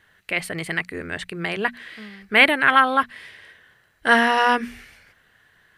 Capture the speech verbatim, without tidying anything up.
hankkeessa, niin se näkyy myöskin meillä, mm. meidän alalla. Öö,